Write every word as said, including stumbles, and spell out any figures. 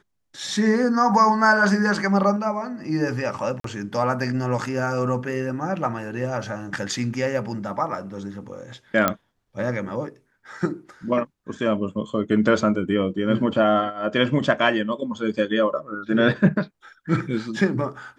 Sí, no, fue una de las ideas que me rondaban y decía, joder, pues en toda la tecnología europea y demás, la mayoría, o sea, en Helsinki hay a punta pala. Entonces dije, pues, Ya. vaya que me voy. Bueno, hostia, pues joder, qué interesante, tío. Tienes mucha, tienes mucha calle, ¿no? Como se dice aquí ahora. Pues Sí, tienes... es- sí, po-